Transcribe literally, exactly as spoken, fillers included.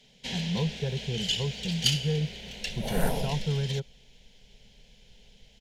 and most dedicated hosts and D Js, which are the Salsa Radio.